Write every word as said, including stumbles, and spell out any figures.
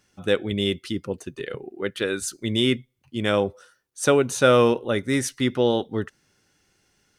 that we need people to do, which is we need, you know, so-and-so, like these people were